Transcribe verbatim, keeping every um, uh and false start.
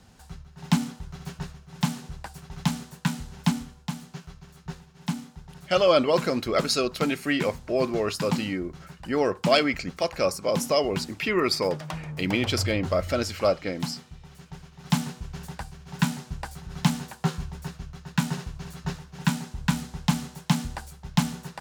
Hello and welcome to episode twenty-three of Board Wars dot e u, your bi-weekly podcast about Star Wars Imperial Assault, a miniatures game by Fantasy Flight Games.